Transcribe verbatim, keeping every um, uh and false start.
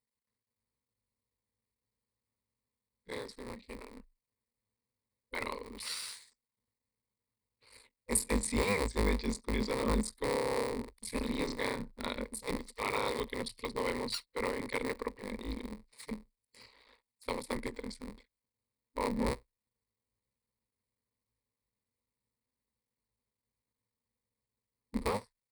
Es, me imagino. Pero es, es sí, sí, de hecho es curioso, ¿no? Es como se arriesga a explorar algo que nosotros no vemos, pero en carne propia y sí, está bastante interesante. Ujú. Ujú.